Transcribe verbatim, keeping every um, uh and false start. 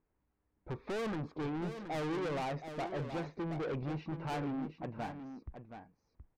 Performance gains are realized by adjusting the ignition time in advance.